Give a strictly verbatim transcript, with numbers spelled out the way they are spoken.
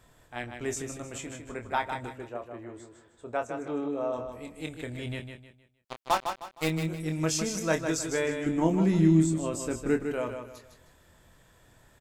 and place it in the machine and put it back in the fridge after use. So that's a little uh, in inconvenient. In, in machines like this where you normally use a separate uh,